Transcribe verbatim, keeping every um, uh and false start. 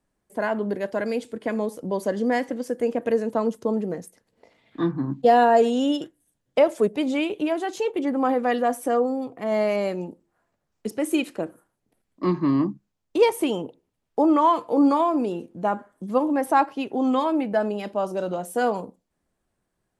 mestrado obrigatoriamente, porque é bolsa de mestre, você tem que apresentar um diploma de mestre. Uhum. E aí eu fui pedir, e eu já tinha pedido uma revalidação é, específica. Uhum. E assim, o, no, o nome da... Vamos começar aqui, o nome da minha pós-graduação